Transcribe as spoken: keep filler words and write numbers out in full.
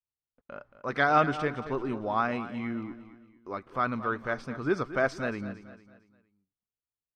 uh, like I understand completely why you like find them very fascinating, because it is a fascinating